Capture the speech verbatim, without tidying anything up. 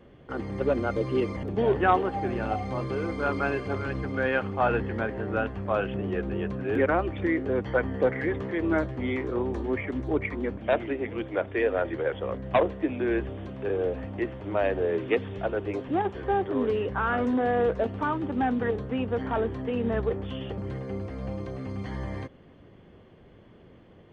Bu yanlış bir yanaşmadır və mən hesabım ki, müəyyən xarici mərkəzlərin sifarişini yerinə getirir. Иранцы так торжественно и, в общем, очень... Herzliche Grüße nach Teheran, lieber Herr Scholz. Ausgelöst äh, ist meine jetzt allerdings... Yes, certainly. I'm a, a founder member of Viva Palestina, which